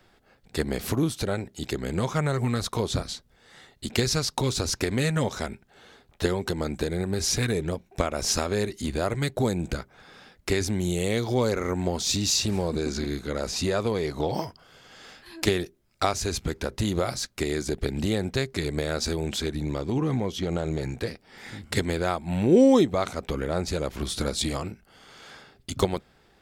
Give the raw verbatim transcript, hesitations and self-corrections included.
que me frustran y que me enojan algunas cosas, y que esas cosas que me enojan, tengo que mantenerme sereno para saber y darme cuenta que es mi ego, hermosísimo, desgraciado ego, que hace expectativas, que es dependiente, que me hace un ser inmaduro emocionalmente, que me da muy baja tolerancia a la frustración, y como